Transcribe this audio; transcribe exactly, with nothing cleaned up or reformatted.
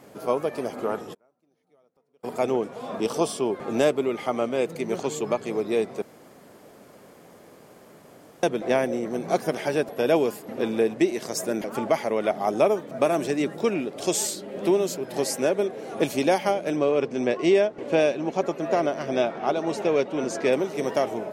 الفوضى كي نحكيو على القانون يخصوا النابل والحمامات كما يخصوا باقي وديات يعني من أكثر الحاجات التلوث البيئي خاصة في البحر ولا على الأرض. برامج هذه كل تخص تونس وتخص نابل، الفلاحة، الموارد المائية. فالمخطط متاعنا احنا على مستوى تونس كامل كما تعرفوا